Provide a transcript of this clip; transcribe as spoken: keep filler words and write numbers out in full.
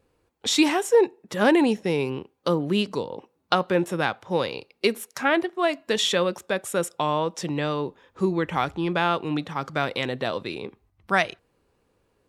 She hasn't done anything illegal up until that point. It's kind of like the show expects us all to know who we're talking about when we talk about Anna Delvey. Right.